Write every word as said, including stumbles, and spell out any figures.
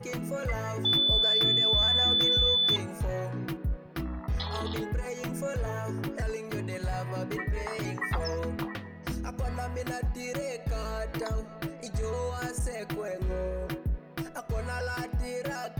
looking for love. Oh girl, you're the one I've been looking for. I've been praying for love, telling you the love I've been praying for. Akona mina tire kata, ijo ase kwengo. Akona la tira